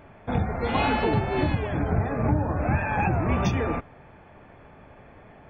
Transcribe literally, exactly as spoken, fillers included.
As we cheer